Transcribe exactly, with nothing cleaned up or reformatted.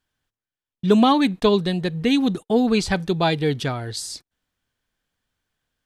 Lumawig told them that they would always have to buy their jars.